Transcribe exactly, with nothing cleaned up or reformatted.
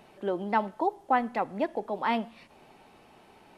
lượng nòng cốt quan trọng nhất của công an.